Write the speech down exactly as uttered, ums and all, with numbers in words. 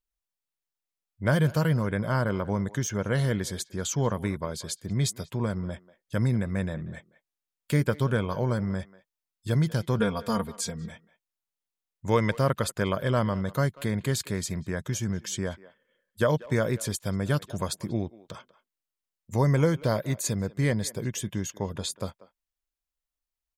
Näiden tarinoiden äärellä voimme kysyä rehellisesti ja suoraviivaisesti, mistä tulemme ja minne menemme, keitä todella olemme ja mitä todella tarvitsemme. Voimme tarkastella elämämme kaikkein keskeisimpiä kysymyksiä ja oppia itsestämme jatkuvasti uutta. Voimme löytää itsemme pienestä yksityiskohdasta